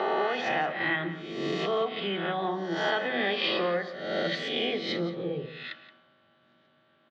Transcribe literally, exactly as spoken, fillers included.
always have, and located along the southern shores of Sea of Galilee.